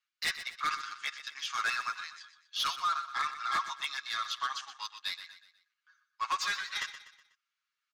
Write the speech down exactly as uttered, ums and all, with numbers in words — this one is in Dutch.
En die prachtige wittennis van Real Madrid. Zomaar aan een aantal dingen die aan het Spaans voetbal doen denken. Maar wat zijn nu echt